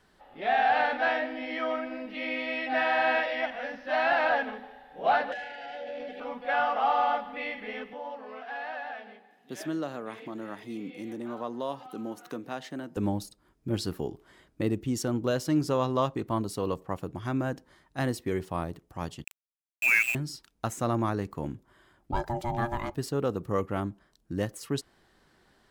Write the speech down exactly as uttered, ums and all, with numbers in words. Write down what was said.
يا من ينجينا إحسان ودعوتك ربي بقرآن. Bismillah ar-Rahman ar-Rahim. In the name of Allah, the most compassionate, the most merciful. May the peace and blessings of Allah be upon the soul of Prophet Muhammad and his purified progeny. Assalamu alaikum. Welcome to another episode of the program Let's Recite.